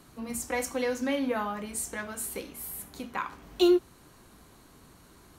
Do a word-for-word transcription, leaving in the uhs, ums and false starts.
Momentos para escolher os melhores para vocês. Que tal?